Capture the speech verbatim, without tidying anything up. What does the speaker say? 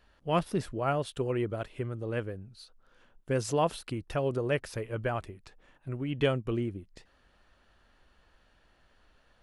What's this wild story about him and the Levins? Veslovsky told Alexei about it, and we don't believe it.